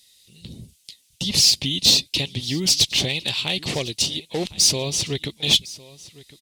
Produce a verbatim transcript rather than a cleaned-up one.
Deep speech can be used to train a high-quality, open-source recognition.